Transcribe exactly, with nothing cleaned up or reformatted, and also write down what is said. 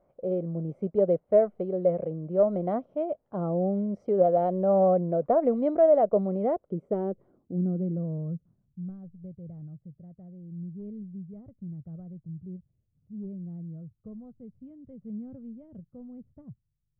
el municipio de Fairfield le rindió homenaje a un ciudadano notable, un miembro de la comunidad, quizás uno de los más veteranos. Se trata de Miguel Villar, quien acaba de cumplir cien años. ¿Cómo se siente, señor Villar? ¿Cómo está?